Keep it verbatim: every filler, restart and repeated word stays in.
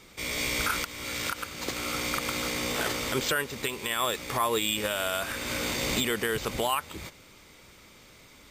I'm starting to think now it probably uh, either there's a block